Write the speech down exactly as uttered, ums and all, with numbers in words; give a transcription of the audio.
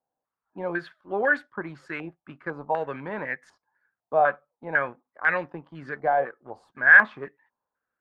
You know, his floor is pretty safe because of all the minutes, but, you know, I don't think he's a guy that will smash it.